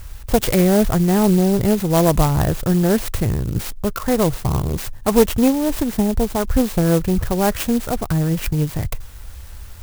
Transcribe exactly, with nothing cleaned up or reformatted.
Such airs are now known as lullabies or nurse tunes or cradle songs, of which numerous examples are preserved in collections of Irish music.